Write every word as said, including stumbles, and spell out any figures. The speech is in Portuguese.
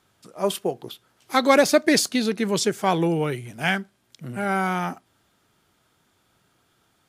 aos poucos. Agora, essa pesquisa que você falou aí, né? Hum. Ah,